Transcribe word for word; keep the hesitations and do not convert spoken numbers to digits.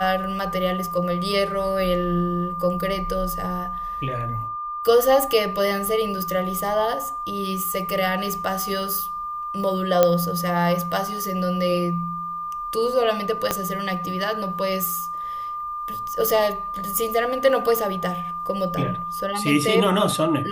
materiales como el hierro, el concreto, o sea, claro. Cosas que podían ser industrializadas y se crean espacios modulados, o sea, espacios en donde tú solamente puedes hacer una actividad, no puedes, o sea, sinceramente no puedes habitar como tal, claro. Solamente... Sí, sí, no, no, son